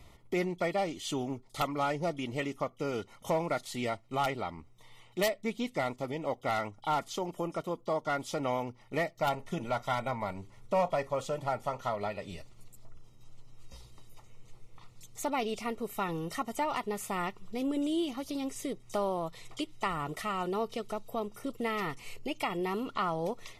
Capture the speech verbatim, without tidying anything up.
เป็นไปได้สูงทำลายเรือบินเฮลิคอปเตอร์ของรัสเซียหลายลำและวิกฤตการตะวันออกกลางอาจส่งผลกระทบต่อการสนองและการขึ้นราคาน้ำมันต่อไปขอเชิญท่านฟังข่าวรายละเอียดสบายดีท่านผู้ฟังข้าพเจ้าอัฏนศักดิ์ในมื้อนี้เฮาจะยังสืบต่อติดตามข่าวนอกเกี่ยวกับความคืบหน้าในการนําเอา